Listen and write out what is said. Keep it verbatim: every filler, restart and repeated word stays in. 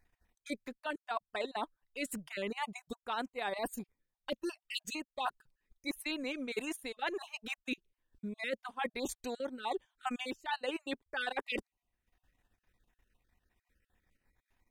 ਇੱਕ ਘੰਟਾ ਪਹਿਲਾਂ ਇਸ ਗਹਿਣਿਆਂ ਦੀ ਦੁਕਾਨ 'ਤੇ ਆਇਆ ਸੀ ਅਤੇ ਅਜੇ ਤੱਕ ਕਿਸੇ ਨੇ ਮੇਰੀ ਸੇਵਾ ਨਹੀਂ ਕੀਤੀ। ਮੈਂ ਤੁਹਾਡੇ ਸਟੋਰ ਨਾਲ ਹਮੇਸ਼ਾ ਲਈ ਨਿਪਟਾਰਾ ਕਰ